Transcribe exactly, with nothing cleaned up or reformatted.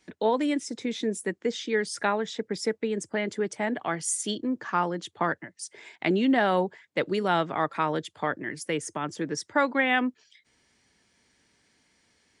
All the institutions that this year's scholarship recipients plan to attend are Seton College partners. And you know that we love our college partners. They sponsor this program.